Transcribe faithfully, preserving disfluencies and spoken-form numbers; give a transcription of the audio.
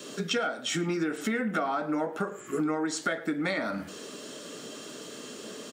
The judge, who neither feared God nor, per, nor respected man.